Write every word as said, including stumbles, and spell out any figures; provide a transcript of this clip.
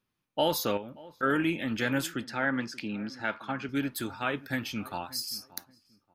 Also, early and generous retirement schemes have contributed to high pension costs.